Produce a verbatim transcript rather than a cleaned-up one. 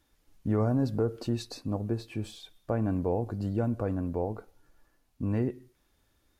Johannes Baptist Norbertus Pijnenborg, dit Jan Pijnenborg, naît